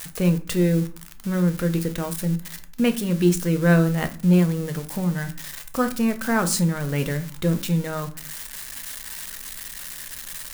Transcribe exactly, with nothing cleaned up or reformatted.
I think, too, murmured Birdie Godolphin, making a beastly row in that nailing middle corner. Collecting a crowd sooner or later, don't you know?